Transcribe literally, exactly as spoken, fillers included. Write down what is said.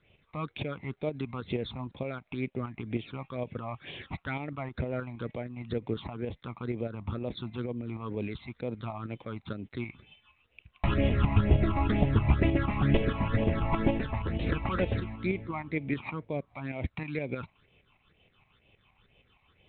पक्ष एकदिवसीय श्रृंखला टी ट्वेंटी विश्वकप्र स्टैंड बाय खेलाड़ी निजक सब्यस्त कर भल सुजोग मिल शिखर धवन कहते। सेपटे टी ट्वेंटी विश्वकप ऑस्ट्रेलिया